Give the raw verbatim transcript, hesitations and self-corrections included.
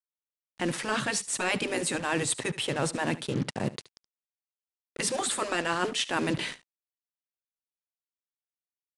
Ein flaches, zweidimensionales Püppchen aus meiner Kindheit. Es muss von meiner Hand stammen.